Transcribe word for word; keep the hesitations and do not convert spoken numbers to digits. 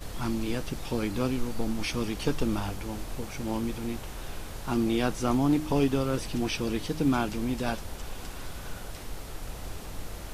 امنیت پایداری رو با مشارکت مردم. خب شما میدونید امنیت زمانی پایدار است که مشارکت مردمی در